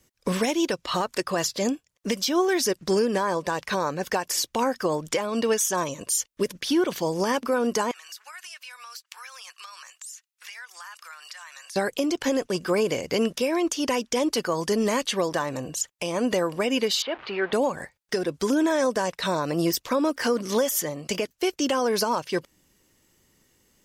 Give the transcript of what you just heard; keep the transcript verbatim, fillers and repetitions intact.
Ready to pop the question? The jewelers at Blue Nile dot com have got sparkle down to a science with beautiful lab-grown diamonds worthy of your most brilliant moments. Their lab-grown diamonds are independently graded and guaranteed identical to natural diamonds, and they're ready to ship to your door. Go to Blue Nile dot com and use promo code LISTEN to get fifty dollars off your